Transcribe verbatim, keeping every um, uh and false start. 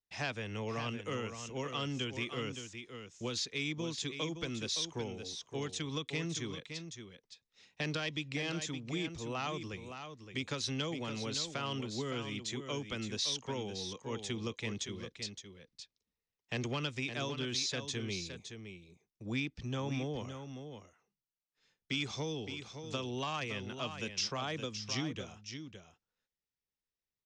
heaven or heaven on earth or, on or earth, under, or the, under earth, the earth was able was to able open, to the, scroll, open the scroll or to look, or into, to look it. into it. And I began and to I began weep to loudly, weep loudly because no because one was no found was worthy found to worthy open the scroll, the scroll or to look, or into, to look it. into it. And one of the and elders, of the said, elders to me, said to me, Weep no weep more. No more. Behold, Behold the, lion the lion of the tribe of, the tribe Judah, of Judah